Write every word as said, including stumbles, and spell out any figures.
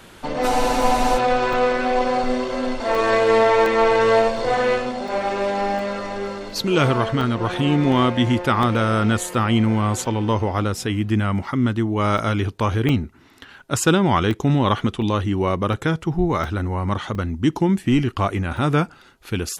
بسم الله الرحمن الرحيم، وبه تعالى نستعين، وصلى الله على سيدنا محمد وآله الطاهرين. السلام عليكم ورحمة الله وبركاته، وأهلا ومرحبا بكم في لقائنا هذا فلسطين